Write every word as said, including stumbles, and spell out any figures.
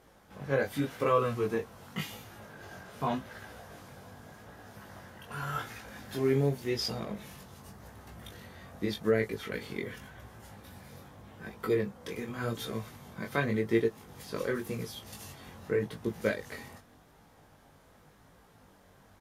I've had a few problems with it. Pump. Uh, to remove this um, these brackets right here, I couldn't take them out, so I finally did it. So everything is ready to put back.